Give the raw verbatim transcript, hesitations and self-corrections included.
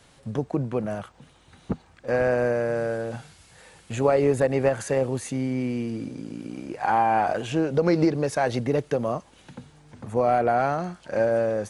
beaucoup de bonheur. Euh, joyeux anniversaire aussi à je damay lire message yi directement voilà euh,